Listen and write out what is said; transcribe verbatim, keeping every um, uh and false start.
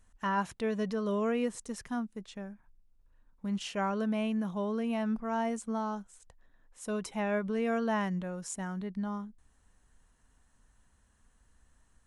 After the dolorous discomfiture, when Charlemagne the holy emperor is lost, so terribly Orlando sounded not.